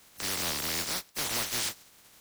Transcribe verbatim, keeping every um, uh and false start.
Την Αλμέιδα, έχουμε αρχίσει